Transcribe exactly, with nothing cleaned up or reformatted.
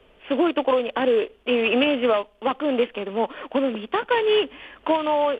すごいところにあるっていうイメージは湧くんですけれども、この三鷹にこの